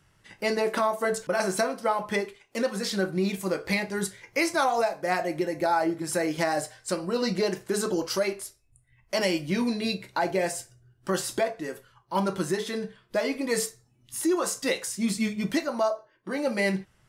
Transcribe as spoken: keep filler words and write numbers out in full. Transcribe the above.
in their conference, but as a seventh round pick in a position of need for the Panthers, it's not all that bad to get a guy you can say has some really good physical traits and a unique, I guess, perspective on the position that you can just see what sticks. You, you, you pick him up, bring him in,